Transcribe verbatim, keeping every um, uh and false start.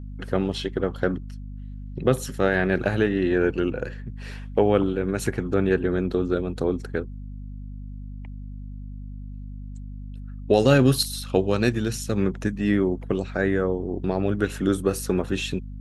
كام ماتش كده وخابت. بس فيعني الاهلي لل- هو اللي ماسك الدنيا اليومين دول زي ما انت قلت كده. والله بص، هو نادي لسه مبتدي وكل حاجة ومعمول بالفلوس بس ومفيش